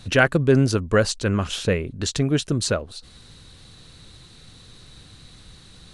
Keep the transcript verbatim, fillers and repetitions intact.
The Jacobins of Brest and Marseille distinguished themselves